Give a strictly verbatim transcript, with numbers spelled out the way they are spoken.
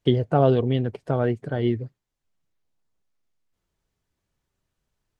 que ya estaba durmiendo, que estaba distraído.